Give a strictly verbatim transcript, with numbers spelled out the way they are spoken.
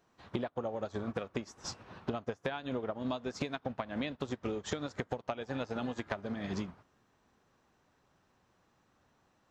y la colaboración entre artistas. Durante este año logramos más de cien acompañamientos y producciones que fortalecen la escena musical de Medellín.